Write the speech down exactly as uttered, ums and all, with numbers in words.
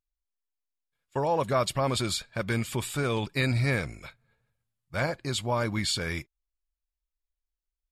For all of God's promises have been fulfilled in him. That is why we say